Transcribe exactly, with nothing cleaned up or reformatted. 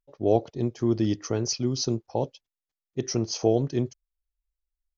walked into the translucent pot, it transformed into